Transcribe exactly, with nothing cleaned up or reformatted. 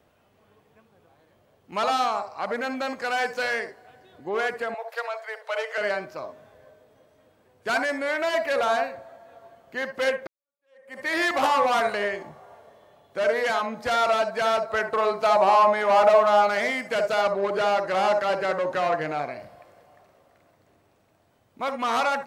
मला अभिनंदन करायचंय गोव्याचे मुख्यमंत्री पर्रिकर यांचं. त्याने निर्णय केलाय की पेट्रोलचे कितीही भाव वाढले तरी आमच्या राज्यात पेट्रोलचा भाव मी वाढवणार नाही, त्याचा बोजा ग्राहकाच्या डोक्यावर घेणार आहे. मग महाराष्ट्र